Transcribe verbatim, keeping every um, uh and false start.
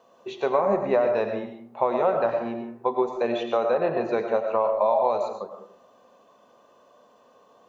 اشتباه بی‌ادبی پایان دهیم و گسترش دادن نزاکت را آغاز کنیم.